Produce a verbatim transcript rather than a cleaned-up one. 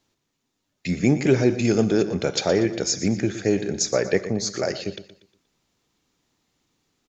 Die Winkelhalbierende unterteilt das Winkelfeld in zwei deckungsgleiche